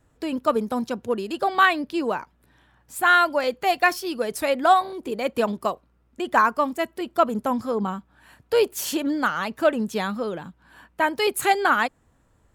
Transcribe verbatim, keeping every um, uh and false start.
对国民党足不利。你讲马英九啊，三月底到四月初拢伫咧中国，你甲我讲，这对国民党好吗？对亲拿的可能真好啦，但对亲拿的